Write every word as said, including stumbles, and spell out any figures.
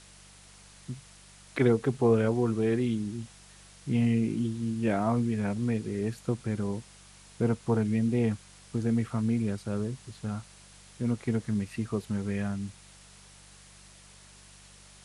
Creo que podría volver y, y, y ya olvidarme de esto, pero, pero por el bien de, pues de mi familia, ¿sabes? O sea, yo no quiero que mis hijos me vean